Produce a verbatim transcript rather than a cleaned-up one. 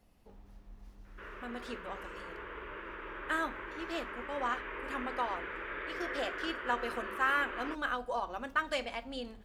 มันมาถีบหนูออกจากเพจอ้าวนี่เพจกูปะวะกูทำมาก่อนนี่คือเพจที่เราเป็นคนสร้างแล้วมึงมาเอากูออกแล้วมันตั้งตัวเองเป็นแอดมิน